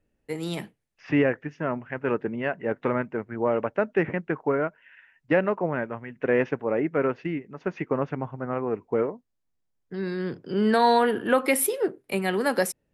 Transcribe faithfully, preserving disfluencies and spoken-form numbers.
Tenía. Sí, altísima gente lo tenía y actualmente es igual. Bastante gente juega, ya no como en el dos mil trece por ahí, pero sí, no sé si conoce más o menos algo del juego. Mm, no, lo que sí en alguna ocasión.